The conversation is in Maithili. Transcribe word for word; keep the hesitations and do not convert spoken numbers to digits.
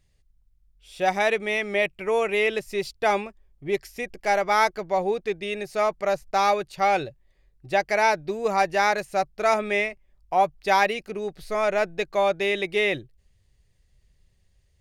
शहरमे मेट्रो रेल सिस्टम विकसित करबाक बहुत दिनसँ प्रस्ताव छल, जकरा दू हजार सत्रहमे औपचारिक रूपसँ रद्द कऽ देल गेल।